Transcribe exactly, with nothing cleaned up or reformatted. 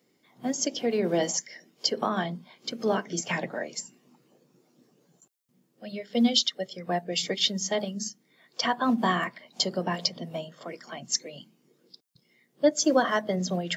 and security risk to on to block these categories. When you're finished with your web restriction settings, tap on Back to go back to the main FortiClient screen. Let's see what happens when we